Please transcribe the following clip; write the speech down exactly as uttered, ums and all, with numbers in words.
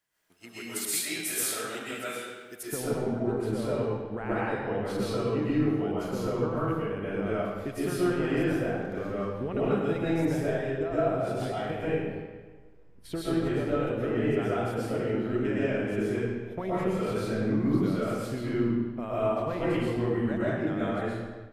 He would, he would speak to sermon because it's so, so, so radical and so beautiful and so perfect, and uh, it certainly is that. And, uh, one, one of the things that it does, I think, certainly has done it for me as I'm studying through again, is it points us and moves us to uh, a place where we recognize